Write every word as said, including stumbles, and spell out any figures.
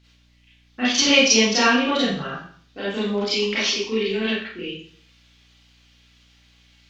Mae'r teledu yn dal i fod yma fel fy mod i'n gallu gwylio rygbi.